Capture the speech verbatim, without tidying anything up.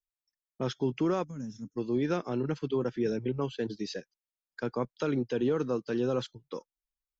L'escultura apareix reproduïda en una fotografia de mil nou-cents disset, que capta l'interior del taller de l'escultor.